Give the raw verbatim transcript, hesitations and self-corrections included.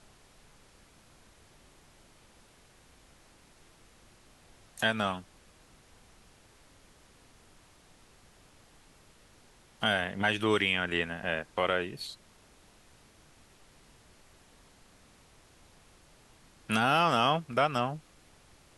É não. É, mais durinho ali, né? É, fora isso. Não, não, dá não.